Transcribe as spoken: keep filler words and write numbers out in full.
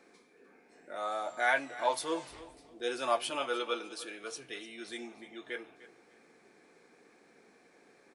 Uh, and also there is an option available in this university using, you can